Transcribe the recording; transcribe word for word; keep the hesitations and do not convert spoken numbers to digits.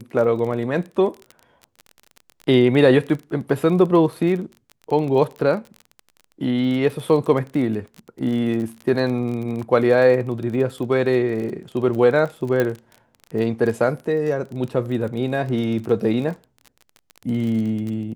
claro, como alimento. Y mira, yo estoy empezando a producir hongo ostra y esos son comestibles y tienen cualidades nutritivas súper eh, súper buenas, súper eh, interesantes, har- muchas vitaminas y proteínas. Y